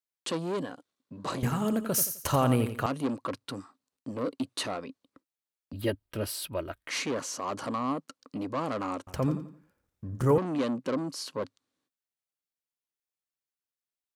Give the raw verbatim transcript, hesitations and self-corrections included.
चयेन भयानकस्थाने कार्यं कर्तुं न इच्छामि, यत्र स्वलक्ष्यसाधनात् निवारणार्थं ड्रोण्यन्त्रं स्व